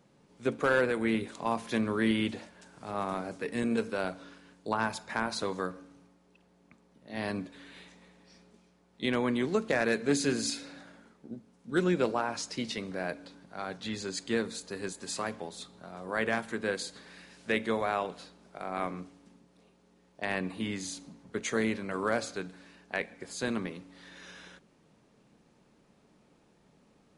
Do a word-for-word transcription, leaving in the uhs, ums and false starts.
The prayer that we often read uh, at the end of the last Passover. And, you know, when you look at it, this is really the last teaching that uh, Jesus gives to his disciples. Uh, right after this, they go out um, and he's betrayed and arrested at Gethsemane.